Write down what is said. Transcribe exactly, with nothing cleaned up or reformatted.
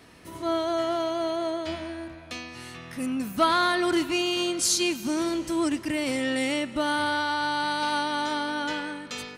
Când valuri vin și vânturi grele bat,